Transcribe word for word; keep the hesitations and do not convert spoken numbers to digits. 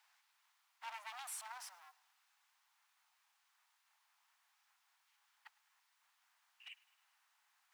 Eres delicioso.